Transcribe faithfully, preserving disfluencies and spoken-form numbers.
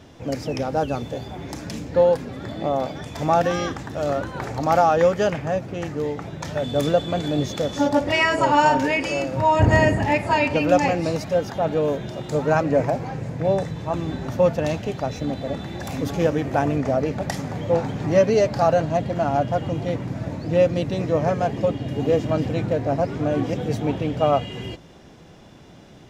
मेरे से ज़्यादा जानते हैं। तो आ, हमारी आ, हमारा आयोजन है कि जो डेवलपमेंट मिनिस्टर्स डेवलपमेंट मिनिस्टर्स का जो प्रोग्राम जो है वो हम सोच रहे हैं कि काशी में करें, उसकी अभी प्लानिंग जारी है। तो ये भी एक कारण है कि मैं आया था, क्योंकि ये मीटिंग जो है मैं खुद विदेश मंत्री के तहत मैं इस मीटिंग का